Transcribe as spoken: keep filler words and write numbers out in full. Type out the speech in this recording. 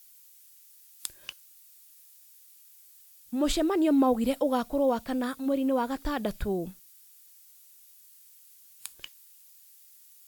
Mũcemanio maugire ugakorwo wakana mweri-inĩ wa gatandatu.